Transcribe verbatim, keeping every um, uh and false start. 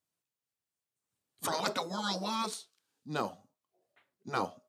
from what the world was? No. No.